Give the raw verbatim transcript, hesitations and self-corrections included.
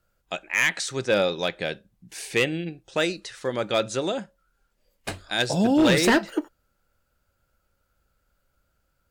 an axe with a like a fin plate from a Godzilla as oh, the blade. Is that what...